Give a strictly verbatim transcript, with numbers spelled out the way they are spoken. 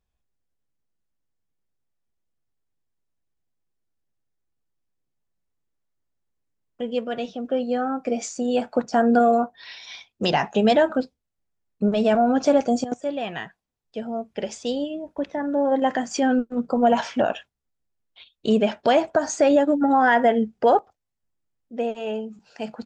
Porque, por ejemplo, yo crecí escuchando, mira, primero escu- me llamó mucho la atención Selena. Yo crecí escuchando la canción como La Flor. Y después pasé ya como a del pop, de escuchar